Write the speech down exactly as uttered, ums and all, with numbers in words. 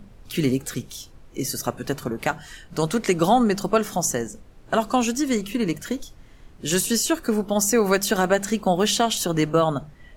véhicule électrique. Et ce sera peut-être le cas dans toutes les grandes métropoles françaises. Alors quand je dis véhicule électrique, je suis sûre que vous pensez aux voitures à batterie qu'on recharge sur des bornes,